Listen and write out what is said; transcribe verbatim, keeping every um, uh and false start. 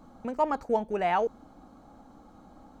มึงต้องมาทวงกูแล้ว